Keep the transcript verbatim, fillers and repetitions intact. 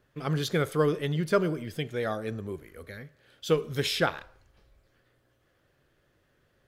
I'm just going to throw, and you tell me what you think they are in the movie, okay? So the shot.